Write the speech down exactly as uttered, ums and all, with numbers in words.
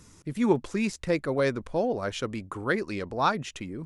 If you will please take away the pole, I shall be greatly obliged to you.